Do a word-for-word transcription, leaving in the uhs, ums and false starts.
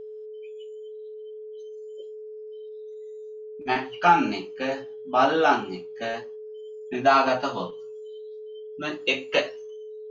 මැක්කන් එක්ක බල්ලන් එක්ක නිදාගතහොත් එක